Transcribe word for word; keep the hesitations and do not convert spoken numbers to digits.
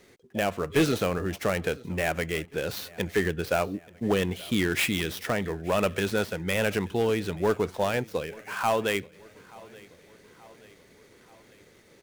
Now, for a business owner who's trying to navigate this and figure this out when he or she is trying to run a business and manage employees and work with clients, like how they